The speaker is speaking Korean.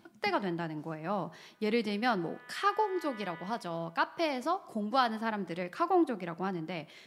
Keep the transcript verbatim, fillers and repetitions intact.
확대가 된다는 거예요. 예를 들면 뭐 카공족이라고 하죠. 카페에서 공부하는 사람들을 카공족이라고 하는데